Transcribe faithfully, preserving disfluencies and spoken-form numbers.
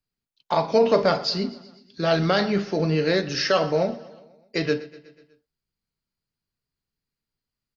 En contrepartie, l'Allemagne fournirait du charbon et de